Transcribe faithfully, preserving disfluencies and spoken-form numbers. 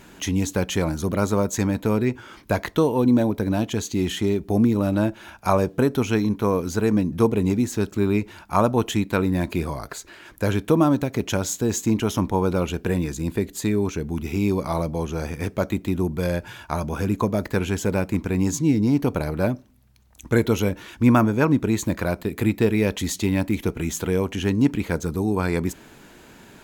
či nestačia len zobrazovacie metódy, tak to oni majú tak najčastejšie pomýlené, ale pretože im to zrejme dobre nevysvetlili alebo čítali nejaký hoax. Takže to máme také časté s tým, čo som povedal, že preniesť infekciu, že buď há í vé, alebo že hepatitidu B, alebo helikobakter, že sa dá tým preniesť. Nie, nie je to pravda. Pretože my máme veľmi prísne kritéria čistenia týchto prístrojov, čiže neprichádza do úvahy, aby